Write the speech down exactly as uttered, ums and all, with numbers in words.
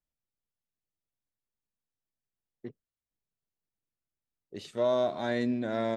Ich, ich war ein, äh,